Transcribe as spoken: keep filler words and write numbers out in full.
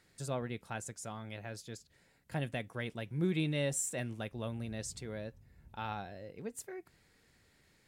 is already a classic song. It has just kind of that great like moodiness and like loneliness to it. Uh, it's very